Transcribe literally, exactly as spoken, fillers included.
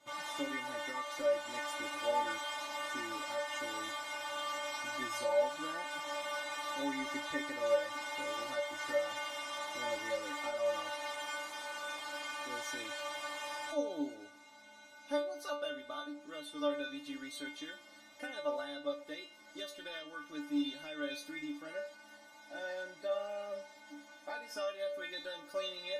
sodium hydroxide mixed with water to actually dissolve that, or you could take it away. So we'll have to try one or the other. I don't know. We'll see. Oh! Hey, what's up everybody? Russ with R W G Research here. Kind of a lab update. Yesterday I worked with the Hi-Res three D printer, and uh, I decided after we get done cleaning it